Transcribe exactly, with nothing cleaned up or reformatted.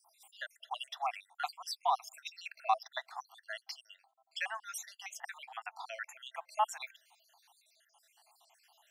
twenty twenty, countless monsters keep caused by COVID nineteen. Generosity gives everyone the power to make a positive